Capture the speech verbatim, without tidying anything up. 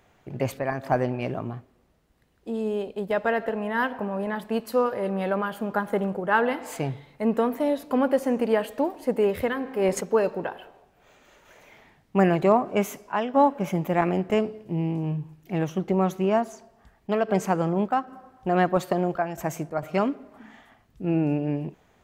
de esperanza del mieloma. Y, y ya para terminar, como bien has dicho, el mieloma es un cáncer incurable. Sí. Entonces, ¿cómo te sentirías tú si te dijeran que se puede curar? Bueno, yo es algo que sinceramente mmm, en los últimos días no lo he pensado nunca, no me he puesto nunca en esa situación. Mmm,